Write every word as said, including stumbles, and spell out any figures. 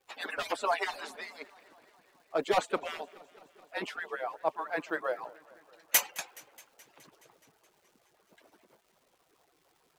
And it also has the adjustable entry rail, upper entry rail.